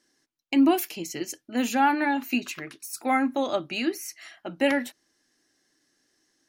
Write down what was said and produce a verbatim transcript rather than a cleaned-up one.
In both cases, the genre featured scornful abuse, a bitter